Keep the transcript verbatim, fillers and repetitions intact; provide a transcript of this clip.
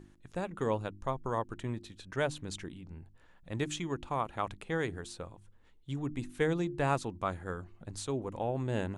If that girl had proper opportunity to dress, Mister Eden, and if she were taught how to carry herself, you would be fairly dazzled by her, and so would all men